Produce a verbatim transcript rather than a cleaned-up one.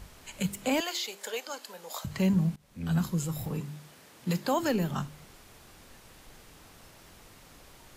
את אלה שהטרידו את מנוחתנו, אנחנו זוכרים, לטוב ולרע.